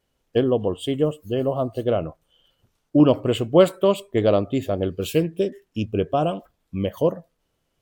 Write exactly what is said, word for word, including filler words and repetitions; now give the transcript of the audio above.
en los bolsillos de los antequeranos. Unos presupuestos que garantizan el presente y preparan mejor